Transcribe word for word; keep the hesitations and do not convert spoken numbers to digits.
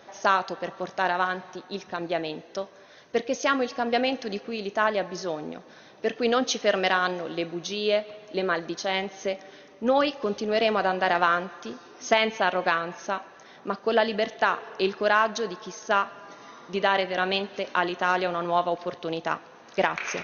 pensato per portare avanti il cambiamento, perché siamo il cambiamento di cui l'Italia ha bisogno, per cui non ci fermeranno le bugie, le maldicenze, noi continueremo ad andare avanti senza arroganza, ma con la libertà e il coraggio di chi sa di dare veramente all'Italia una nuova opportunità. Grazie.